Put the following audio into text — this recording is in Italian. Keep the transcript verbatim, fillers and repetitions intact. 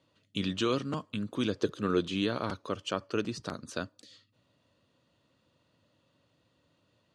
Il giorno in cui la tecnologia ha accorciato le distanze.